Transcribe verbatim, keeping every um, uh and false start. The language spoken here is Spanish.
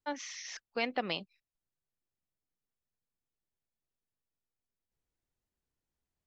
Pues, cuéntame.